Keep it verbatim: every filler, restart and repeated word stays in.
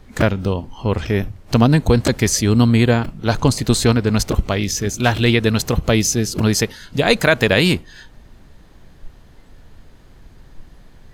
Ricardo, Jorge, tomando en cuenta que si uno mira las constituciones de nuestros países, las leyes de nuestros países, uno dice, ya hay cráter ahí.